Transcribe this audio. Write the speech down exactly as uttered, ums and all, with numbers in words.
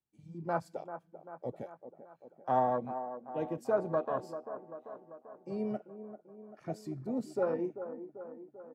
he messed up. Okay. Um, like it says about us, im chasidusei